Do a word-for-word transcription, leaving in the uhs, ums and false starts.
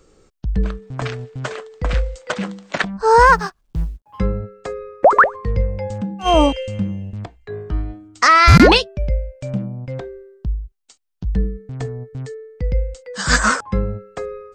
ああめい